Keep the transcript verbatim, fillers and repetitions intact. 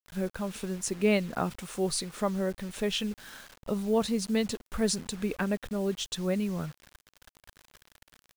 her confidence again, after forcing from her a confession of what is meant at present to be unacknowledged to anyone.